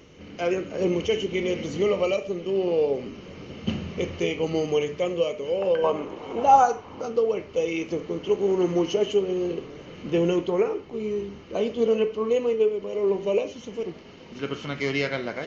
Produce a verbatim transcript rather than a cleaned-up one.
El muchacho que le recibió los balazos anduvo este, como molestando a todos, andaba dando vueltas y se encontró con unos muchachos de, de un auto blanco y ahí tuvieron el problema y le prepararon los balazos y se fueron. ¿Es la persona que venía acá en la calle?